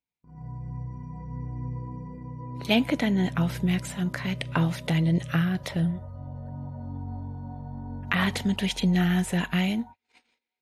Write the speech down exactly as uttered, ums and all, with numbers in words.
Lenke deine Aufmerksamkeit auf deinen Atem. Atme durch die Nase ein